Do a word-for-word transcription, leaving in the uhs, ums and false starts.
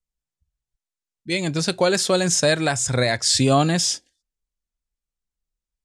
Bien, entonces, ¿cuáles suelen ser las reacciones